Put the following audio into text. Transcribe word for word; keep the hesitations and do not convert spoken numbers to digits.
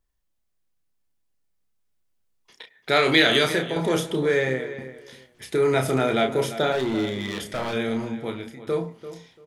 Claro, mira, yo hace poco estuve, estuve en una zona de la costa y estaba en un pueblecito